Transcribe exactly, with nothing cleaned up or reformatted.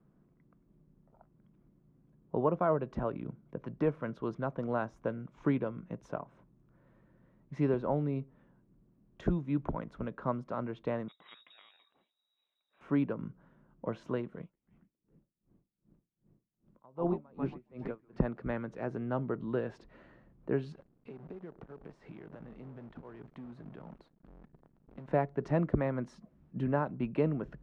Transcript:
Well, what if I were to tell you that the difference was nothing less than freedom itself? You see, there's only two viewpoints when it comes to understanding freedom or slavery. Although we might usually think of the Ten Commandments as a numbered list, there's a bigger purpose here than an inventory of do's and don'ts. In fact, the Ten Commandments do not begin with